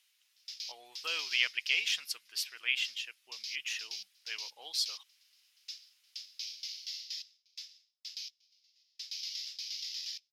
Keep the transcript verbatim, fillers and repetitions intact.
Although the obligations of this relationship were mutual, they were also